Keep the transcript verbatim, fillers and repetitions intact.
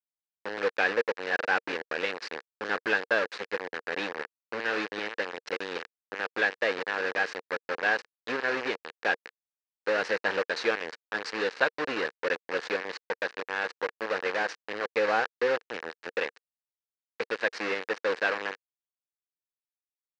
un local de comida rápida en Valencia, una planta de oxígeno en Nariño, una vivienda en Lechería, una planta de llenado de gas en Puerto Ordaz y una vivienda en Cali. Todas estas locaciones han sido sacudidas por explosiones ocasionadas por fugas de gas en lo que va de dos mil veintitrés. Estos accidentes causaron la